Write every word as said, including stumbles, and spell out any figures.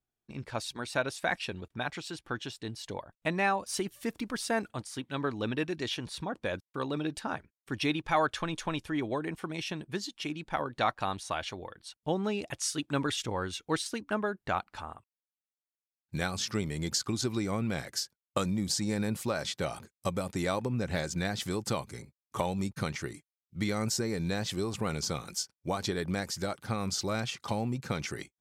in customer satisfaction with mattresses purchased in-store. And now, save fifty percent on Sleep Number limited edition smart beds for a limited time. For J D Power twenty twenty-three award information, visit j d power dot com slash awards. Only at Sleep Number stores or sleep number dot com. Now streaming exclusively on Max, a new C N N flash doc about the album that has Nashville talking, Call Me Country, Beyonce and Nashville's Renaissance. Watch it at max dot com slash call me country.